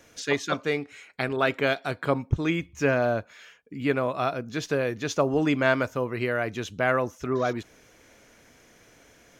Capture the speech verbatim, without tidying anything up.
say something, and like a, a complete, uh, you know, uh, just a just a woolly mammoth over here, I just barreled through. I was